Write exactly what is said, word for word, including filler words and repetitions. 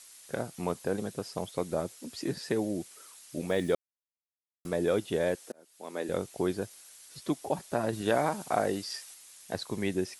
Cara, manter a alimentação saudável não precisa ser o, o melhor, a melhor dieta, com a melhor coisa. Se tu cortar já as, as comidas